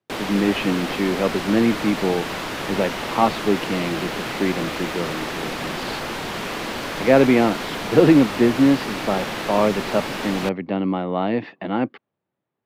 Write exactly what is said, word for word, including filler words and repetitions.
mission to help as many people as I possibly can get the freedom through building a business. I gotta be honest, building a business is by far the toughest thing I've ever done in my life, and I